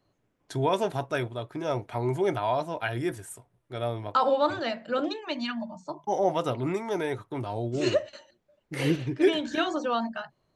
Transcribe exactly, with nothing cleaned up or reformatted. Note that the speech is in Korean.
좋아서 봤다기보다 그냥 방송에 나와서 알게 됐어. 그러니까 나는 아, 막, 어, 맞네. 런닝맨 이런 거 봤어? 어, 어, 맞아. 런닝맨에 가끔 나오고. 그게 귀여워서 좋아하니까.